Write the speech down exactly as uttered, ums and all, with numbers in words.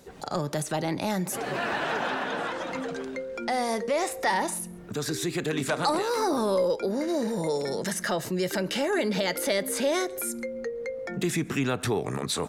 Oh, das war dein Ernst. Äh, wer ist das? Das ist sicher der Lieferant. Oh, oh, was kaufen wir von Karen? Herz, Herz, Herz. Defibrillatoren und so.